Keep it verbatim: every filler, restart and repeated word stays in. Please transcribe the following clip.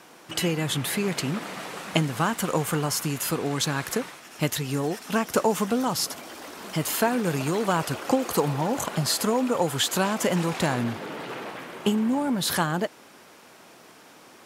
tweeduizend veertien en de wateroverlast die het veroorzaakte. Het riool raakte overbelast. Het vuile rioolwater kolkte omhoog en stroomde over straten en door tuinen. Enorme schade